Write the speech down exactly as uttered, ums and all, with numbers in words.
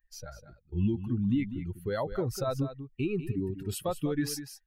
O lucro líquido foi alcançado, entre outros fatores,